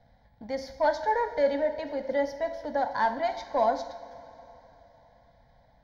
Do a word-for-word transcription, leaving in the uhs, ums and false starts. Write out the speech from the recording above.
This first order derivative with respect to the average cost